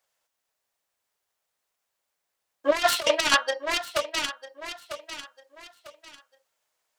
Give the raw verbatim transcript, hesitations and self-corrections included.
Não achei nada, não achei nada, não achei nada, não achei nada.